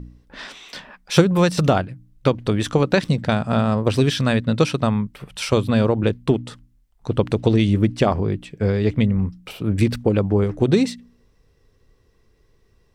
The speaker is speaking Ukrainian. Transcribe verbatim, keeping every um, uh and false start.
Що відбувається далі? Тобто військова техніка, важливіше навіть не те, що там, що з нею роблять тут, тобто коли її витягують, як мінімум, від поля бою кудись,